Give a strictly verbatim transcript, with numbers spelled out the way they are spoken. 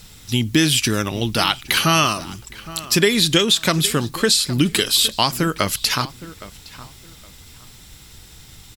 biz journal dot com. Today's dose comes from Chris Lucas, author of Top